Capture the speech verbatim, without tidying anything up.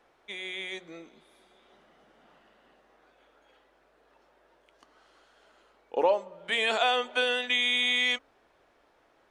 رب هب لي